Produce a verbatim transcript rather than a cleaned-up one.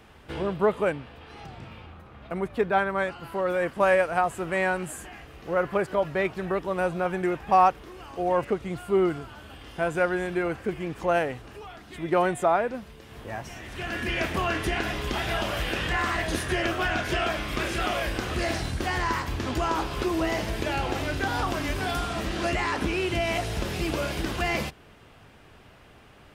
We're in Brooklyn. I'm with Kid Dynamite before they play at the House of Vans. We're at a place called Baked in Brooklyn that has nothing to do with pot or cooking food. It has everything to do with cooking clay. Should we go inside? Yes. It's gonna be a full attack. I know it. I just did it when I saw it. I saw it. This that I walk away. Now when you know, when you know. When I beat it, he worked away.